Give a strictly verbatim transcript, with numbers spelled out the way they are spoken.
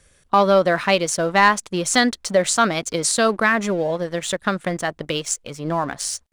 Although their height is so vast, the ascent to their summits is so gradual that their circumference at the base is enormous.